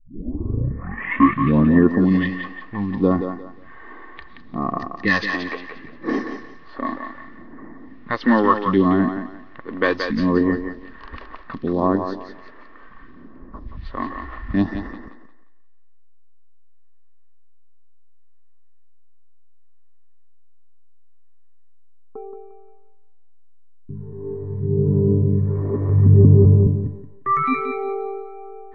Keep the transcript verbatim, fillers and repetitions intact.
You want to hear from me? The uh, gas tank. So, got some more work to do on it. Got the bed sitting over here. A couple logs. So, yeah.